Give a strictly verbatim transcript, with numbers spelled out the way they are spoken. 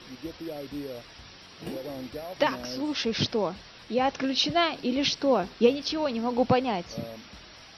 Так, слушай, что? Я отключена или что? Я ничего не могу понять.